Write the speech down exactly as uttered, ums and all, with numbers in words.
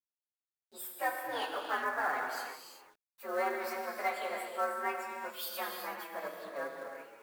Istotnie opanowałem się. Czułem, że potrafię rozpoznać i powściągnąć chorobliwy odruch.